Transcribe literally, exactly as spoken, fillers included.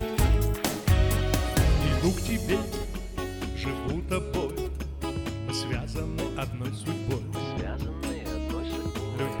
Иду к тебе, живу тобой, мы связаны одной судьбой.